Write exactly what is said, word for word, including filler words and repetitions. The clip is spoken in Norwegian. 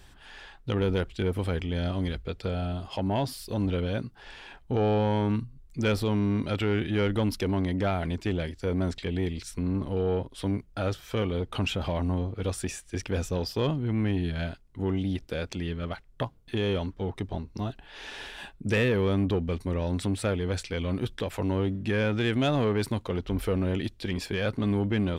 Det ble drept i det forferdelige angrepet til Hamas andre veien. Og det som jeg tror gjør ganske mange gærne i tillegg til den menneskelige lidelsen, og som jeg føler kanskje har noe rasistisk ved seg også, hvor mye, hvor lite et liv er verdt da, i øynene på okkupanten her. Det er jo den dobbeltmoralen som særlig vestlige land utenfor Norge driver med. Det har vi snakket litt om før når det gjelder ytringsfrihet, men nå begynner